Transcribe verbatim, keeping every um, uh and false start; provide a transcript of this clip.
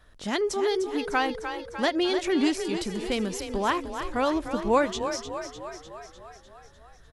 Gentlemen, he cried, let me introduce you to the famous Black Pearl of the Borgias.